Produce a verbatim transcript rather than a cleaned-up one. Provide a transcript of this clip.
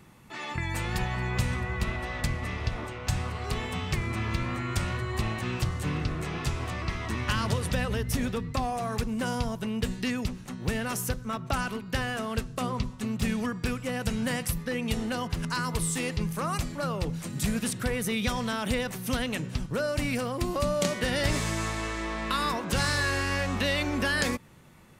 I was belly to the bar with nothing to do. When I set my bottle down, it bumped into her boot. Yeah, the next thing you know, I was sitting front row to this crazy all-night hip-flinging rodeo. Oh, dang, oh, dang, ding, dang.